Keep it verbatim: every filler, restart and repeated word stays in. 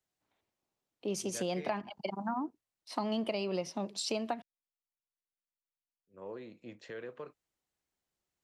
Y sí, Ya sí, que, entran en verano, son increíbles, son, sientan. no, y, y chévere porque